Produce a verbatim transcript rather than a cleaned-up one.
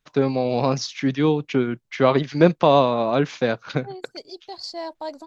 Exactement, un studio, tu, tu arrives même pas à le faire. Ouais, c'est hyper cher. Par exemple,